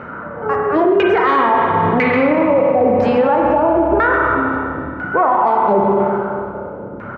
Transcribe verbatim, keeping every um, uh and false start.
I need to ask, do you like dogs? Well, I, I